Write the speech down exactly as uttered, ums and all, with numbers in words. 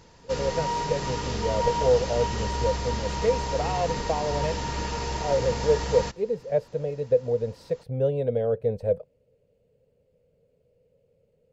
Well, they have not scheduled the, uh, the oral arguments yet in this case, but I'll be following it. All right, real quick. It is estimated that more than six million Americans have